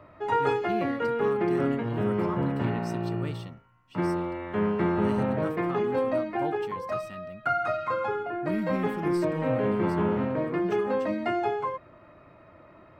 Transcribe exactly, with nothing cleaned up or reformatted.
You're here to bog down an overcomplicated situation, she said. I have enough problems without vultures descending. We're here for the story, Lizard. You're in charge here?